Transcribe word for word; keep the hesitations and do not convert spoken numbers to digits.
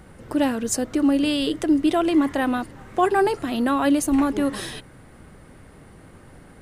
कुराहरू छ त्यो मैले एकदम बिरलै मात्रामा पढ्न नै पाइनँ अहिलेसम्म। त्यो